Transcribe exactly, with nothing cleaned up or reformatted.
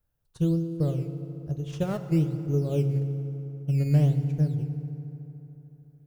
to and fro, as a sharp wind blew over it, and the man trembled.